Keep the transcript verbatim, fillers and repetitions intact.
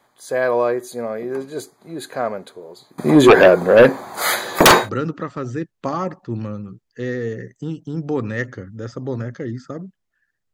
satellites, you know, you just use common tools. Use your head, right? Lembrando pra fazer parto, mano, é em, em boneca, dessa boneca aí, sabe?